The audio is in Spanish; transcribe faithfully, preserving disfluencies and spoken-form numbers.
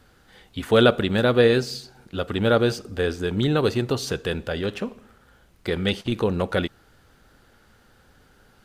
Y fue la primera vez, la primera vez desde mil novecientos setenta y ocho que México no calificó.